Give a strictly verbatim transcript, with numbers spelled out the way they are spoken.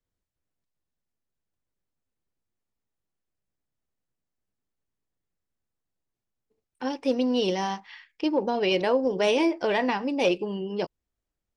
Ờ, thì mình nghĩ là cái vụ bảo vệ ở đâu cũng vậy ấy. Ở Đà Nẵng mình thấy cũng giống